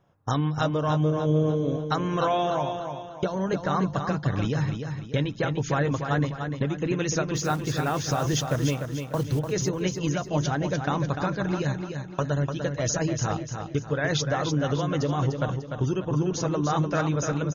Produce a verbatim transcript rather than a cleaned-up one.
हम अबरमू अमरा, क्या उन्होंने काम पक्का कर लिया है? यानी क्या कुफारे मक्का ने नबी करीम अलैहिस्सलाम के खिलाफ साजिश करने और धोखे से उन्हें ईजा पहुंचाने का काम पक्का कर लिया है? और दर हकीकत ऐसा ही था कि कुरैश दारुन नदवा में जमा होकर हुजूर पर नूर सल्लल्लाहु अलैहि वसल्लम